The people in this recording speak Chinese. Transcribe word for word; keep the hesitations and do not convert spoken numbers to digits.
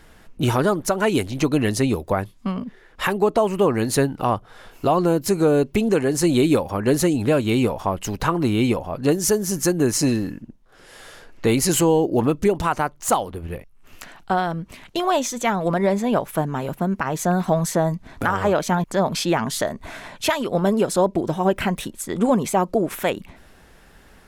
你好像张开眼睛就跟人参有关。嗯，韩国到处都有人参啊，然后呢，这个冰的人参也有哈，人参饮料也有哈，煮汤的也有哈。人参是真的是，等于是说我们不用怕它燥，对不对？嗯，因为是这样，我们人参有分嘛，有分白参、红参，然后还有像这种西洋参。像我们有时候补的话会看体质，如果你是要固肺，